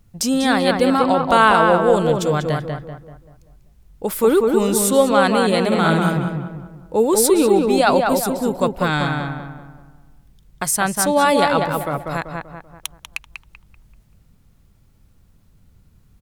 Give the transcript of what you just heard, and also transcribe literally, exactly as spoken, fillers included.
din a yɛde ma ɔba a wɔwɔ no Joada. Ofori ku nsuo ma ne yɛ ne maame. Owusu yɛ obi a okusukuu kɔpaa. Asantewa yɛ abofrapa.